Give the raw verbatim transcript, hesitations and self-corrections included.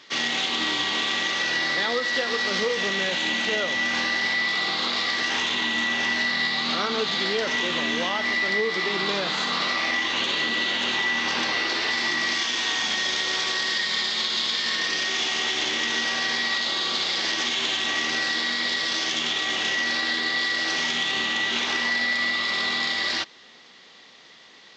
Now let's get with the Hoover mist too. I don't know if you can hear it, but there's a lot that the Hoover did miss.